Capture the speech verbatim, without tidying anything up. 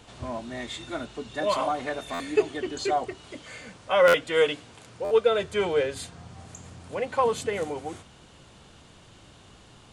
Oh man, she's gonna put dents wow. in my head if I, you don't get this out. All right, Dirty. What we're gonna do is, winning color stain removal.